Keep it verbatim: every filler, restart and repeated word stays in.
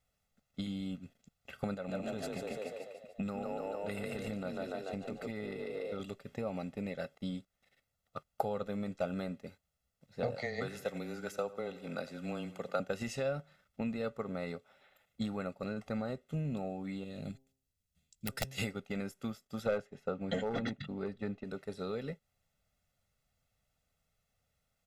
y recomendar mucho es que, que, que no dejes el gimnasio. Siento que eso es lo que te va a mantener a ti acorde mentalmente. O sea, okay. Puedes estar muy desgastado, pero el gimnasio es muy importante, así sea un día por medio. Y bueno, con el tema de tu novia, lo que te digo, tienes tú, tú sabes que estás muy joven y tú ves, yo entiendo que eso duele.